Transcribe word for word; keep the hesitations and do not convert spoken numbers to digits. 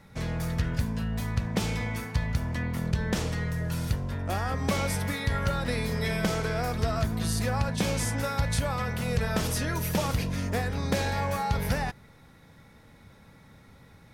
I must be running out of luck, 'cause you're just not drunk enough to fuck, and now